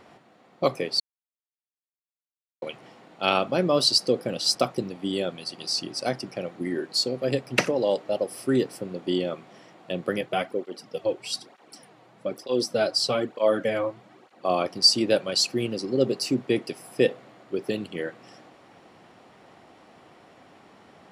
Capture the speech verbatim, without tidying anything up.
Okay, so uh, my mouse is still kind of stuck in the V M, as you can see. It's acting kind of weird. So if I hit Control Alt, that'll free it from the V M and bring it back over to the host. If I close that sidebar down, uh, I can see that my screen is a little bit too big to fit within here.